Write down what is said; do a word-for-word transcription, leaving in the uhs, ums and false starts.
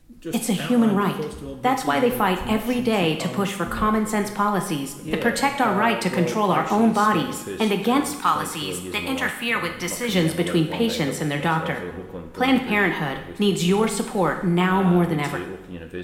It's a human right. That's why they fight every day to push for common sense policies that protect our right to control our own bodies and against policies that interfere with decisions between patients and their doctor. Planned Parenthood needs your support now more than ever.